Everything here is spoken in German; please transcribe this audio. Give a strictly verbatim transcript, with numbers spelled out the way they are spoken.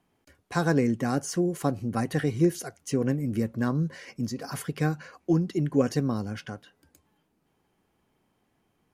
Parallel dazu fanden weitere Hilfsaktionen in Vietnam, in Südafrika und in Guatemala statt.